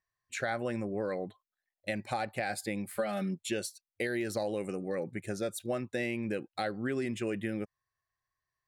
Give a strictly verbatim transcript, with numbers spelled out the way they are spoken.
traveling the world and podcasting from just areas all over the world, because that's one thing that I really enjoy doing.